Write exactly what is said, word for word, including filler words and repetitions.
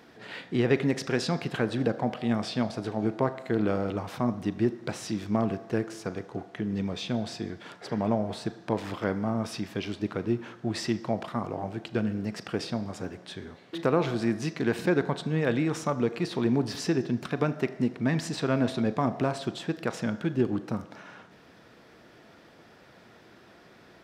Et avec une expression qui traduit la compréhension, c'est-à-dire qu'on ne veut pas que l'enfant débite passivement le texte avec aucune émotion. À ce moment-là, on ne sait pas vraiment s'il fait juste décoder ou s'il comprend. Alors, on veut qu'il donne une expression dans sa lecture. Tout à l'heure, je vous ai dit que le fait de continuer à lire sans bloquer sur les mots difficiles est une très bonne technique, même si cela ne se met pas en place tout de suite, car c'est un peu déroutant.